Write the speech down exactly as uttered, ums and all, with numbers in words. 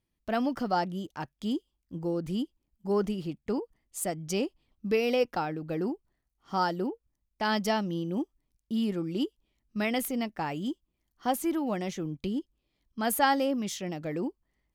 ಪ್ರಮುಖವಾಗಿ ಅಕ್ಕಿ, ಗೋಧಿ, ಗೋಧಿ ಹಿಟ್ಟು, ಸಜ್ಜೆ, ಬೇಳೆಕಾಳುಗಳು, ಹಾಲು, ತಾಜಾ ಮೀನು, ಈರುಳ್ಳಿ, ಮೆಣಸಿನಕಾಯಿ, ಹಸಿರು ಒಣಶುಂಠಿ, ಮಸಾಲೆ ಮಿಶ್ರಣಗಳು,